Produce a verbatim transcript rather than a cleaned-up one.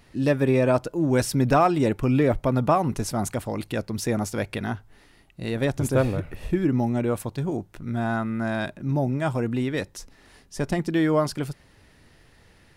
levererat O S-medaljer på löpande band till svenska folket de senaste veckorna. Jag vet det inte stämmer. hur många du har fått ihop, men många har det blivit. Så jag tänkte du, Johan, skulle få...